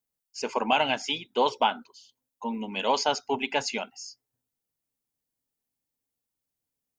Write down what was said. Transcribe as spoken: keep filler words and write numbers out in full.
Se formaron así dos bandos, con numerosas publicaciones.